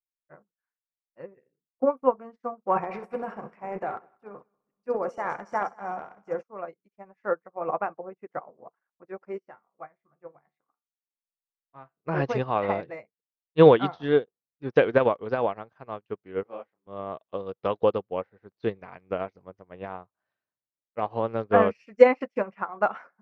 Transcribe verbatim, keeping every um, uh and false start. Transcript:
呃，工作跟生活还是分得很开的。就就我下下呃，结束了一天的事儿之后，老板不会去找我，我就可以想玩什么就玩什么。啊，那还不会挺好的。太累。因为我一嗯。直就在我在网我在网上看到，就比如说什么，呃，德国的博士是最难的，怎么怎么样。然后那嗯，个时间是挺长的。